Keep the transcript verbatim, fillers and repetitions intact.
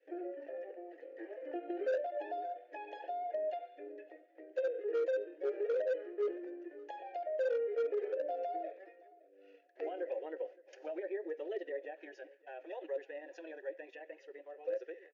Wonderful, wonderful. Well, we are here with the legendary Jack Pearson uh, from the Allman Brothers Band and so many other great things. Jack, thanks for being part of all this.